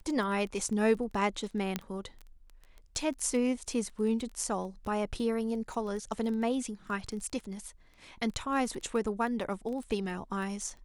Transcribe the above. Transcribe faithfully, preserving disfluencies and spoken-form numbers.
denied this noble badge of manhood. Ted soothed his wounded soul by appearing in collars of an amazing height and stiffness, and ties which were the wonder of all female eyes.